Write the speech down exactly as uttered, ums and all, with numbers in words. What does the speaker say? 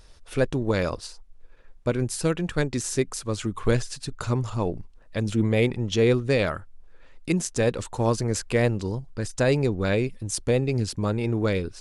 fled to Wales, but in thirteen twenty-six was requested to come home and remain in jail there, instead of causing a scandal by staying away and spending his money in Wales.